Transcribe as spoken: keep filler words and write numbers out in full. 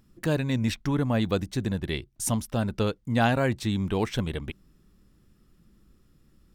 ക്കാരനെ നിഷ്ഠൂരമായി വധിച്ചതിനെതിരെ സംസ്ഥാനത്ത് ഞായറാഴ്ചയും രോഷമിരമ്പി